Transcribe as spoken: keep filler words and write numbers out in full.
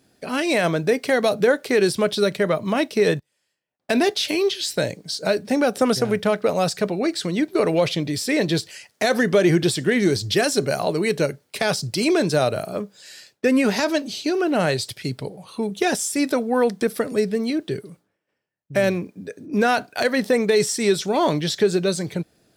I am, and they care about their kid as much as I care about my kid. And that changes things. I think about some of the yeah. stuff we talked about the last couple of weeks. When you go to Washington, D C, and just everybody who disagrees with you is Jezebel, that we had to cast demons out of, then you haven't humanized people who, yes, see the world differently than you do. Mm. And not everything they see is wrong just because it doesn't conform